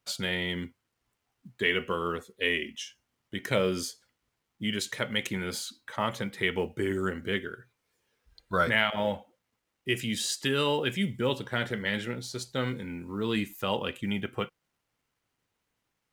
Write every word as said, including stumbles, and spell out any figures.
name, date of birth, age, because you just kept making this content table bigger and bigger. Right. Now, if you still, if you built a content management system and really felt like you need to put